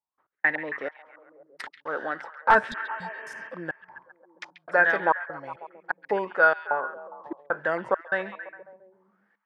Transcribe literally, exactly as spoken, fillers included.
Trying to make it what it once. I th- no. That's no. a no for me. I think uh, people have done something